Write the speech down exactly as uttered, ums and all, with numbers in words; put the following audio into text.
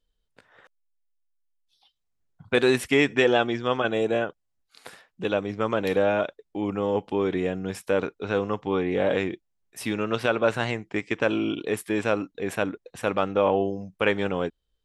Pero es que de la misma manera, de la misma manera, uno podría no estar, o sea, uno podría, eh, si uno no salva a esa gente, ¿qué tal esté sal- eh, sal- salvando a un premio Nobel?